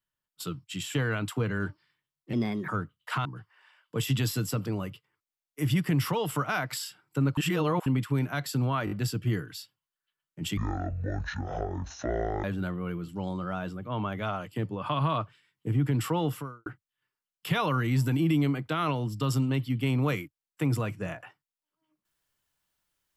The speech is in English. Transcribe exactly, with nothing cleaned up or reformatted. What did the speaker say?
So she shared it on Twitter and then her comment. But she just said something like, if you control for X, then the scalar open between X and Y disappears. And she got a bunch of high fives and everybody was rolling their eyes and like, oh my God, I can't believe, haha. If you control for calories, then eating at McDonald's doesn't make you gain weight. Things like that.